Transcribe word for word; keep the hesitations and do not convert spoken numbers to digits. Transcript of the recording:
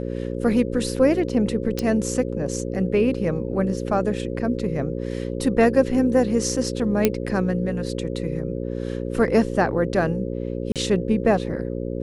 For he persuaded him to pretend sickness, and bade him, when his father should come to him, to beg of him that his sister might come and minister to him. For if that were done, he should be better.